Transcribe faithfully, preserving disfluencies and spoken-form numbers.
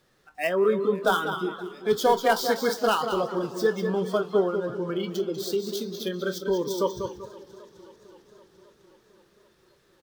euro in contanti è ciò che ha sequestrato la polizia di Monfalcone nel pomeriggio del sedici dicembre scorso.